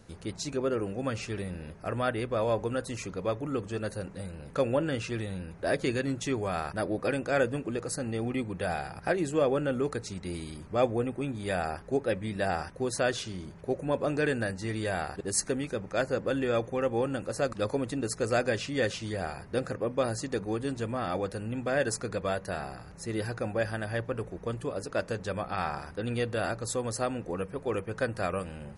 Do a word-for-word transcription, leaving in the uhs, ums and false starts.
ke ci gaba da runguman shirin har ma da yaba wa gwamnatin shugaba Goodluck Jonathan din kan wannan shirin da ake ganin cewa na kokarin ƙara dunkule ƙasar ne wuri guda. Har zuwa wannan lokaci dai babu wani kungiya ko kabila ko sashi ko kuma bangaren Najeriya da suka mika bukatar ballewa ko raba wannan ƙasa da kwamitin da suka zaga shiya shiya don karɓar bahasi daga wajen jama'a a watannin baya da suka gabata. Sai dai hakan bai hana haifar da kokonto a zukatar jama'a ganin yadda aka so mu samun korafe-korafe kan taron